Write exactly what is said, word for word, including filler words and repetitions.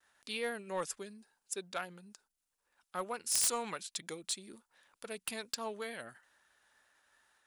"Dear North Wind," said Diamond, "I want so much to go to you, but I can't tell where."